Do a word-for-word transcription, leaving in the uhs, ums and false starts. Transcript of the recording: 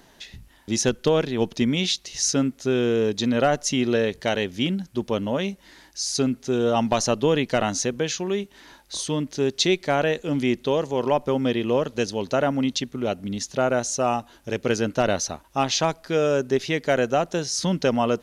Visători optimiști sunt generațiile care vin după noi, sunt ambasadorii Caransebeșului, sunt cei care în viitor vor lua pe umerii lor dezvoltarea municipiului, administrarea sa, reprezentarea sa. Așa că de fiecare dată suntem alături